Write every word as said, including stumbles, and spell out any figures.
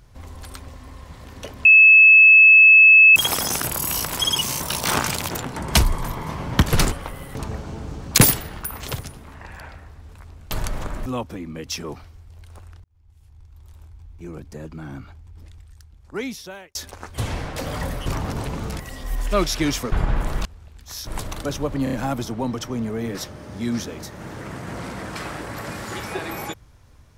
Sloppy, Mitchell. You're a dead man. Reset! No excuse for it. Best weapon you have is the one between your ears. Use it.